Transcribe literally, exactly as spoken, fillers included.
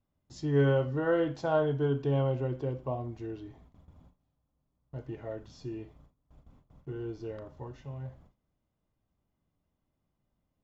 See a very tiny bit of damage right there at the bottom of the jersey. Might be hard to see, but it is there, unfortunately.